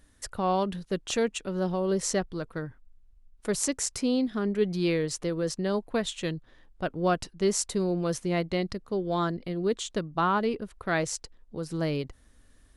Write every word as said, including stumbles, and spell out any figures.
It's called the Church of the Holy Sepulchre. For sixteen hundred years there was no question but what this tomb was the identical one in which the body of Christ was laid.